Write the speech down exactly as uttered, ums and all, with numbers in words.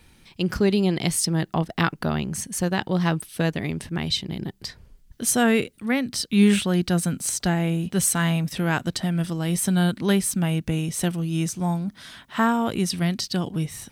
including an estimate of outgoings. So that will have further information in it. So rent usually doesn't stay the same throughout the term of a lease, and a lease may be several years long. How is rent dealt with